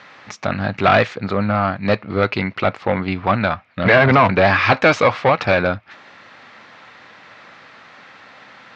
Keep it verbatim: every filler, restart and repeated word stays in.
ist dann halt live in so einer Networking-Plattform wie Wonder. Ne? Ja, genau. Und der hat das auch Vorteile.